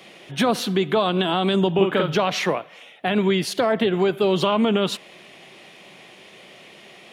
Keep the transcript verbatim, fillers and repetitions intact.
just begun um, in the book of Joshua. And we started with those ominous